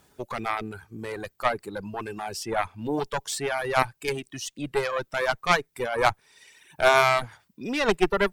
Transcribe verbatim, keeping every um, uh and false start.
mukanaan meille kaikille moninaisia muutoksia ja kehitysideoita ja kaikkea. Ja, ää, mielenkiintoinen